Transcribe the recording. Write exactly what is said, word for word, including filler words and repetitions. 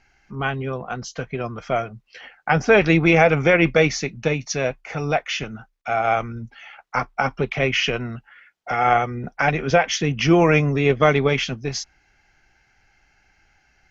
manual and stuck it on the phone. And thirdly, we had a very basic data collection um, ap application, um, and it was actually during the evaluation of this